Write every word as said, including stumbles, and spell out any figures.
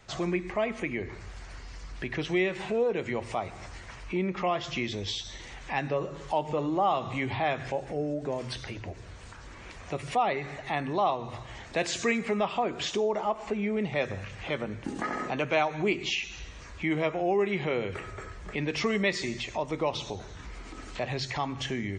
when we pray for you, because we have heard of your faith in Christ Jesus and the, of the love you have for all God's people. The faith and love that spring from the hope stored up for you in heaven, heaven, and about which you have already heard in the true message of the gospel that has come to you.